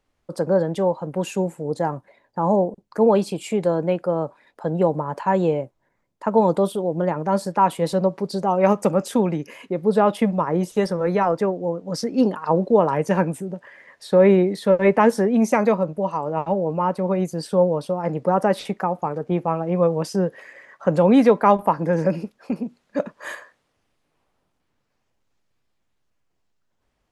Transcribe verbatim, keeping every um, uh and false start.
整个人就很不舒服这样。然后跟我一起去的那个朋友嘛，他也他跟我都是我们两个当时大学生都不知道要怎么处理，也不知道去买一些什么药，就我我是硬熬过来这样子的。所以所以当时印象就很不好，然后我妈就会一直说我说，哎，你不要再去高仿的地方了，因为我是很容易就高仿的人。